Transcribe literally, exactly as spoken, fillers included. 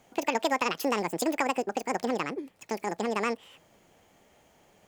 목표 주가를 높게 두었다가 낮춘다는 것은 지금 주가보다 그 목표 주가가 높긴 합니다만 적정 주가가 높긴 합니다만